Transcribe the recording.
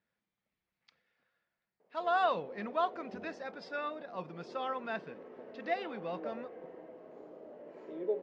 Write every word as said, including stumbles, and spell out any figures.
Hello, and welcome to this episode of the Massaro Method. Today we welcome